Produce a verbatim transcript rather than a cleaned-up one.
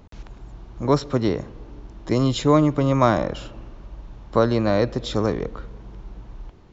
Господи, ты ничего не понимаешь. Полина, это человек.